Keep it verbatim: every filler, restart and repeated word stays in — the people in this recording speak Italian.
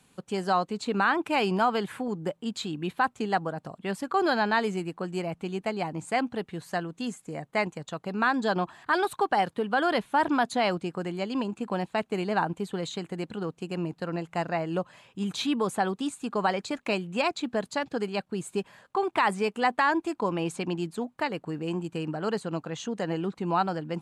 esotici, ma anche ai novel food, i cibi fatti in laboratorio. Secondo un'analisi di Coldiretti, gli italiani, sempre più salutisti e attenti a ciò che mangiano, hanno scoperto il valore farmaceutico degli alimenti con effetti rilevanti sulle scelte dei prodotti che mettono nel carrello. Il cibo salutistico vale circa il dieci per cento degli acquisti, con casi eclatanti come i semi di zucca, le cui vendite in valore sono cresciute nell'ultimo anno del